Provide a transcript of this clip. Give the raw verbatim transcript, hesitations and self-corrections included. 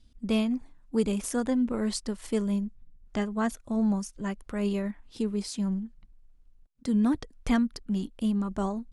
Then, with a sudden burst of feeling that was almost like prayer, he resumed, "Do not tempt me, Amabel.